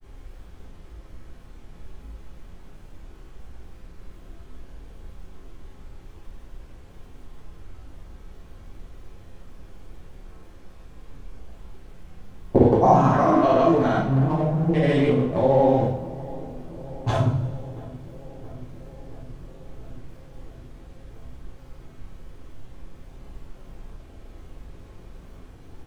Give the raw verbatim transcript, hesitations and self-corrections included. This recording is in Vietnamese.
Có hả ở luôn hả? Không nghe luôn. Ồ.